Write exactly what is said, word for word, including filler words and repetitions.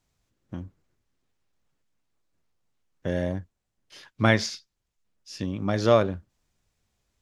Hum. É, mas sim, mas olha.